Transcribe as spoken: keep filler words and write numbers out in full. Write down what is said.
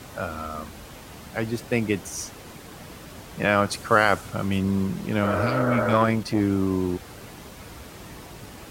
Um, I just think it's, you know, it's crap. I mean, you know, how are you going to